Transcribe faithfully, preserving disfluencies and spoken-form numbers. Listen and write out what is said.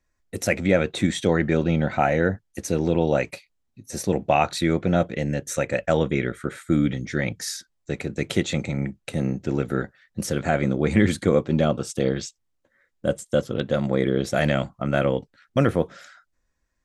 It's like if you have a two story building or higher, it's a little like it's this little box you open up, and it's like an elevator for food and drinks. The the kitchen can can deliver instead of having the waiters go up and down the stairs. That's that's what a dumb waiter is. I know I'm that old. Wonderful.